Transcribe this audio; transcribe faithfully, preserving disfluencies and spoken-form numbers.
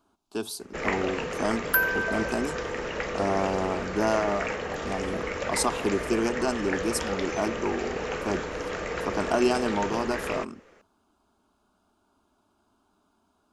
تفصل او فاهم وتنام تاني. آه ده يعني اصح بكتير جدا للجسم وللقلب وكده. فكان قال يعني الموضوع ده ف